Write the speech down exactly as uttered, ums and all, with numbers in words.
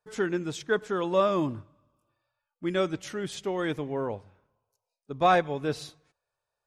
Scripture and in the Scripture alone, we know the true story of the world. The Bible, this